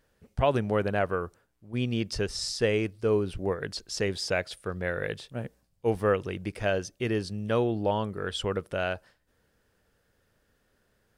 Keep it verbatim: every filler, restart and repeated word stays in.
probably more than ever, we need to say those words, save sex for marriage, right, overtly, because it is no longer sort of the